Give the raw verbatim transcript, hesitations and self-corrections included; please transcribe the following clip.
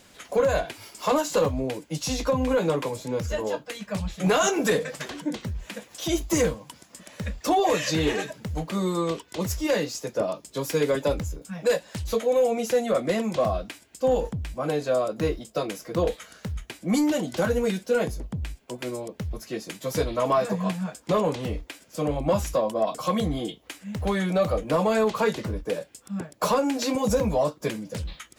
これ話したらもういちじかんぐらいになるかもしれないですけど、じゃあちょっといいかもしれない。なんで聞いてよ。当時僕お付き合いしてた女性がいたんです、はい、でそこのお店にはメンバーとマネージャーで行ったんですけど、みんなに誰にも言ってないんですよ、僕のお付き合いしてる女性の名前とか、はいはいはい、なのにそのマスターが紙にこういうなんか名前を書いてくれて、はい、漢字も全部合ってるみたいな。